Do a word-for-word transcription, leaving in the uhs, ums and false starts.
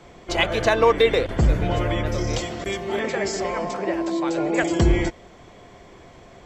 Jackie Chan loaded.